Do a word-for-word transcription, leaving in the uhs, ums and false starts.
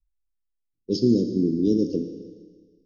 És una economia de temporada.